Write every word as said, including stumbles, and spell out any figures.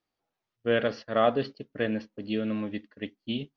Вираз радості при несподіваному відкритті